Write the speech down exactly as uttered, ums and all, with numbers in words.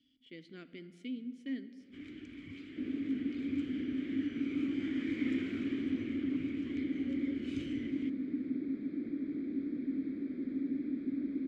She has not been seen since.